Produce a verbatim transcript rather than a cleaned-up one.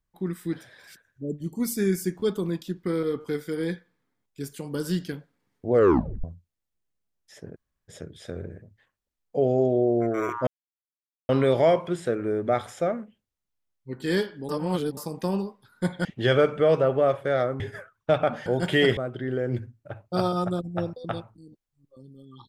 Cool foot. Bah, du coup, c'est c'est quoi ton équipe euh, préférée? Question basique, hein. Ouais. C'est- c'est- c'est- Au- En Europe, c'est le Barça. Ok, bon, avant, j'aime s'entendre. J'avais peur d'avoir affaire à un... Ok, madrilène. Ah non, non, non, non, non, non, non, non.